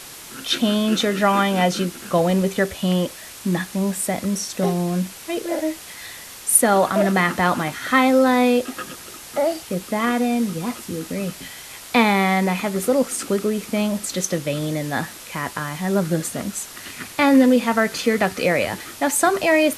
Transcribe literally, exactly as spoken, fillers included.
change your drawing as you go in with your paint. Nothing's set in stone, right, River? So I'm gonna map out my highlight, get that in. Yes, you agree. And I have this little squiggly thing. It's just a vein in the cat eye. I love those things. And then we have our tear duct area. Now some areas